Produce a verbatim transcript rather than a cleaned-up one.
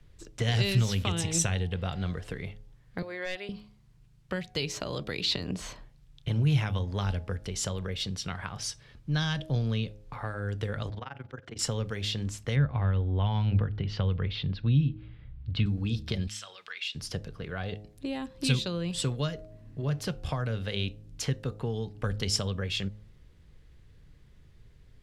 Definitely gets excited about number three. Are we ready? Birthday celebrations. And we have a lot of birthday celebrations in our house. Not only are there a lot of birthday celebrations, there are long birthday celebrations. We do weekend celebrations typically, right? Yeah, so, usually. So what what's a part of a typical birthday celebration?